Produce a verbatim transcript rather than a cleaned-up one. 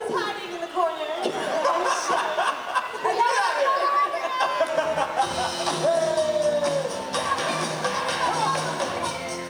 hiding in the corner.